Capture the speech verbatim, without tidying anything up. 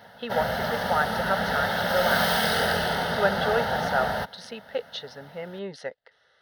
He wanted his wife to have time to go out, to enjoy herself, to see pictures and hear music.